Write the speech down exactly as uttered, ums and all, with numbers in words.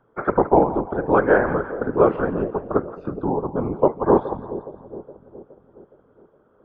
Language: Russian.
Это по поводу предлагаемых предложений по процедурным вопросам.